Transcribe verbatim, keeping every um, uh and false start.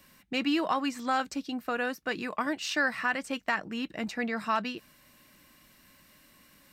Maybe you always love taking photos, but you aren't sure how to take that leap and turn your hobby